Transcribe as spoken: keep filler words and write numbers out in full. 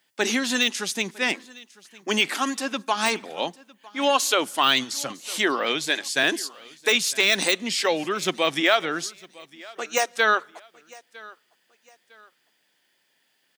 But here's an interesting thing. When you come to the Bible, you also find some heroes, in a sense. They stand head and shoulders above the others, but yet they're